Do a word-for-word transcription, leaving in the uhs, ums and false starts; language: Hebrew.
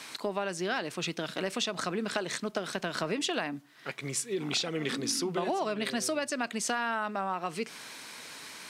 קרובה לזירה, לאיפה שהמחבלים בכלל הכנו את הרכבים שלהם. משם הם נכנסו בעצם? ברור, הם נכנסו בעצם מהכניסה המערבית.